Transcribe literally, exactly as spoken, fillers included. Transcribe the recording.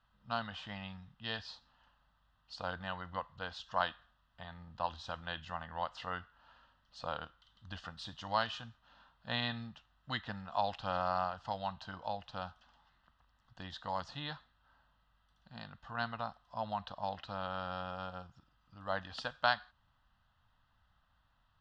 no machining, yes. So now we've got the straight and they'll just have an edge running right through. So different situation. And we can alter, if I want to alter these guys here, and a parameter, I want to alter the radius setback.